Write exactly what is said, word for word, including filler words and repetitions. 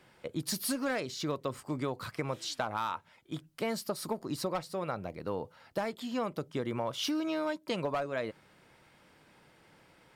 いつつぐらい仕事副業を掛け持ちしたら一見するとすごく忙しそうなんだけど、大企業の時よりも収入は いってんご 倍ぐらいで